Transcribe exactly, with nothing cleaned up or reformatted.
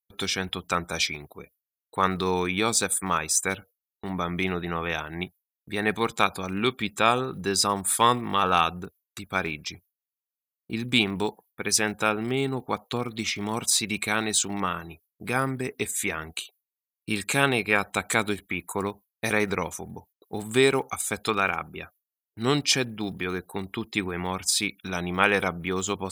milleottocentottantacinque, quando Joseph Meister, un bambino di nove anni, viene portato all'Hôpital des Enfants Malades di Parigi. Il bimbo presenta almeno quattordici morsi di cane su mani, gambe e fianchi. Il cane che ha attaccato il piccolo era idrofobo, ovvero affetto da rabbia. Non c'è dubbio che con tutti quei morsi l'animale rabbioso possa